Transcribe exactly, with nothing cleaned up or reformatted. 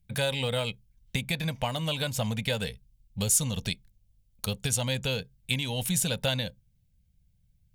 ക്കാരിൽ ഒരാൾ ടിക്കറ്റിന് പണം നൽകാൻ സമ്മതിക്കാതെ ബസ് നിർത്തി. കൃത്യസമയത്ത് ഇനി ഓഫീസിലെത്താന്